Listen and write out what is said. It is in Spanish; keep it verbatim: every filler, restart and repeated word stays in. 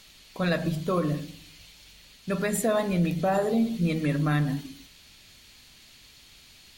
con la pistola. No pensaba ni en mi padre ni en mi hermana.